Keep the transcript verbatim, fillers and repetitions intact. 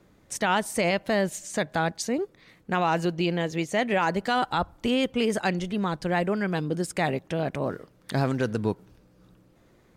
stars Saif as Sartaj Singh, Nawazuddin, as we said. Radhika Apte plays Anjali Mathur. I don't remember this character at all. I haven't read the book.